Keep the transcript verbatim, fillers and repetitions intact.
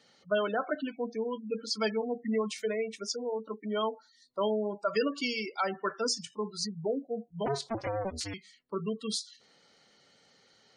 vai olhar para aquele conteúdo, depois você vai ver uma opinião diferente, vai ser uma outra opinião. Então, tá vendo que a importância de produzir bom, bons conteúdos e produtos